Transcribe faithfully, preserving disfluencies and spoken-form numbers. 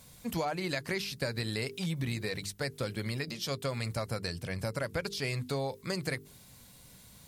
La crescita delle ibride rispetto al duemiladiciotto è aumentata del trentatré per cento, mentre